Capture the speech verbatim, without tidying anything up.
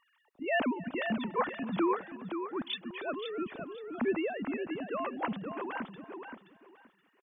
The animal began to bark at the door, which the trap spooked, under the idea that the dog wanted to go out.